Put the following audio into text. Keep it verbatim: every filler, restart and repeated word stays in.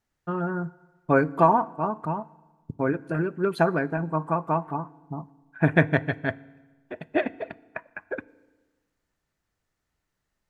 Ờ, hồi có có có hồi lớp lớp lớp sáu bảy tám có có có có có.